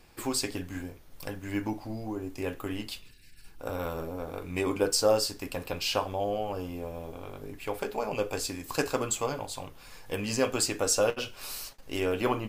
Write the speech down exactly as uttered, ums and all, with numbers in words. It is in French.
Le défaut, c'est qu'elle buvait. Elle buvait beaucoup, elle était alcoolique. Euh, mais au-delà de ça, c'était quelqu'un de charmant. Et, euh, et puis en fait, ouais, on a passé des très très bonnes soirées ensemble. Elle me disait un peu ses passages. Et euh, l'ironie